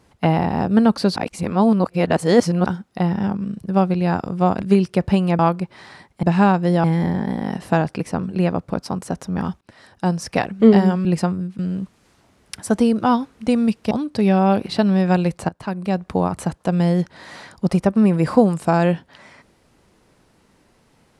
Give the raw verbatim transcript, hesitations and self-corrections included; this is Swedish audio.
Eh, men också så exemon och hela tiden. Eh, vad vill jag, vad, vilka pengar behöver jag eh, för att liksom leva på ett sånt sätt som jag önskar. Mm. Eh, liksom, mm, så att det, ja, det är mycket sånt och jag känner mig väldigt så här, taggad på att sätta mig och titta på min vision för